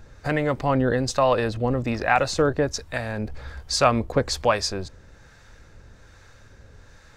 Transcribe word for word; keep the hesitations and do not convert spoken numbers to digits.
Depending upon your install is one of these A T A circuits and some quick splices.